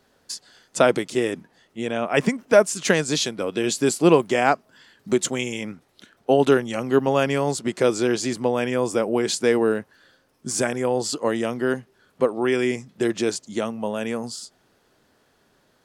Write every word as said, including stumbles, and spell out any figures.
type of kid. You know, I think that's the transition, though. There's this little gap between older and younger millennials because there's these millennials that wish they were zennials or younger, but really they're just young millennials.